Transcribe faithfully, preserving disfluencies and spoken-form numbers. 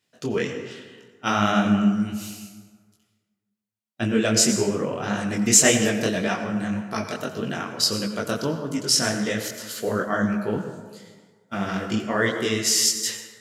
Ito, eh, um, ano lang siguro, ah, nag-decide lang talaga ako na magpapa-tattoo na ako. So, nagpa-tattoo ako dito sa left forearm ko. Ah, the artist